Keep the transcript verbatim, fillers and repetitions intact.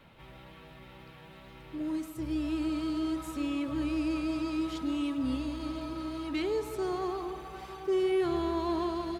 Мой свет Всевышний в небесах, Ты